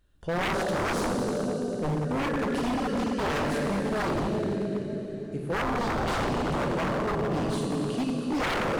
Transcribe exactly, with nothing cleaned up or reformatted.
Paul starts, "When you heard the king of the air is complaining, if all that king or whatever beast would keep clear